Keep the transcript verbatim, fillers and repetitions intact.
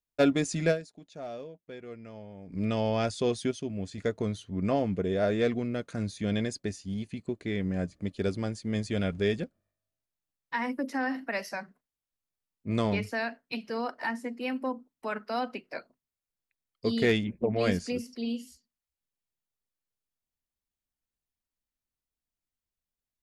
Tal vez sí la he escuchado, pero no, no asocio su música con su nombre. ¿Hay alguna canción en específico que me, ha- me quieras man- mencionar de ella? ¿Has escuchado Expreso? Y No. eso estuvo hace tiempo por todo TikTok. Ok, Y ¿y cómo Please, es? Please, Please,